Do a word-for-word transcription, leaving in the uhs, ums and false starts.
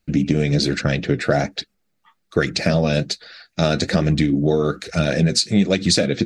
be doing as they're trying to attract great talent uh, to come and do work. Uh, and it's like you said, if